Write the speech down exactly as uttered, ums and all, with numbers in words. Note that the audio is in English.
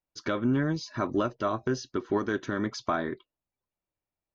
Governors have left office before their term expired.